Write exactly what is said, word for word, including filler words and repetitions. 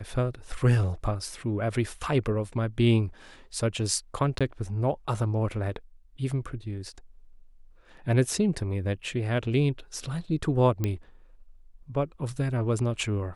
I felt a thrill pass through every fibre of my being, such as contact with no other mortal had even produced. And it seemed to me that she had leaned slightly toward me, but of that I was not sure.